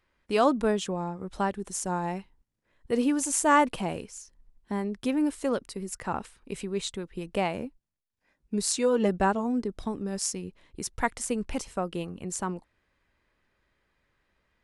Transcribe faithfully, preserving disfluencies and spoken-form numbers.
The old bourgeois replied with a sigh that he was a sad case, and giving a fillip to his cuff, if he wished to appear gay, Monsieur le Baron de Pontmercy is practising pettifogging in some